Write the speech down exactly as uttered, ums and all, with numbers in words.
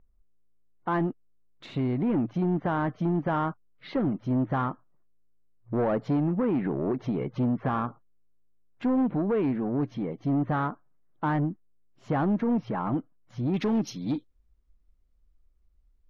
安，齿令金吒金吒胜金吒。我今为汝解金吒，终不为汝解金吒。安，祥中祥，吉中吉。